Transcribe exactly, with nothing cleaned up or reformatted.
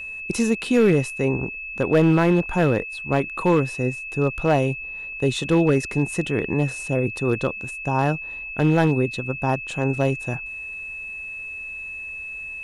It is a curious thing that when minor poets write choruses to a play, they should always consider it necessary to adopt the style and language of a bad translator.